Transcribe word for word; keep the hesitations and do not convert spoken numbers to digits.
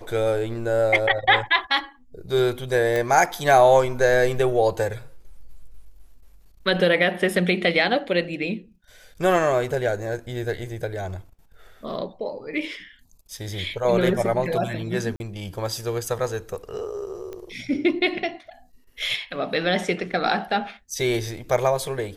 in uh, to, to the macchina o in the, in the water. Ma tua ragazza è sempre italiana oppure di lì? No, no, no, italiana, it- it- italiana. Oh, poveri. Sì, sì, E però non lei le parla si molto bene trovate. l'inglese, quindi come ha sentito questa frase ho detto... "Uh". E vabbè, ve la siete cavata. Sì, sì, parlava solo lei.